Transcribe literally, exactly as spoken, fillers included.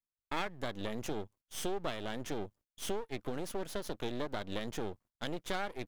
आठ दादल्यांच्यो, स बायलांच्यो, स एकोणीस वर्सां सकयल्या दादल्यांच्यो आनी चार